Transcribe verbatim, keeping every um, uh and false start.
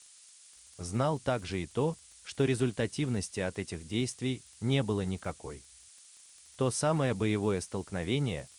Знал также и то, что результативности от этих действий не было никакой. То самое боевое столкновение,